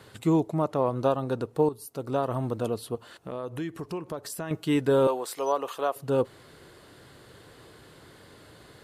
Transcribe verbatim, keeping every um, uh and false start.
کې حکومت او همدارنګه د پوځ تګلار هم بدله شو. دوی په ټول پاکستان کې د وسلوالو خلاف د